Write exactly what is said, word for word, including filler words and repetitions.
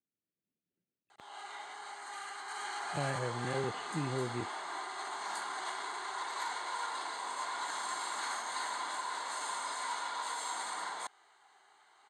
I have never seen her before.